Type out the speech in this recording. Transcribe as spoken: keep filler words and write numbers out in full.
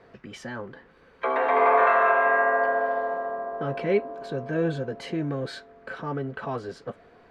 B sound. Okay, so those are the two most common causes of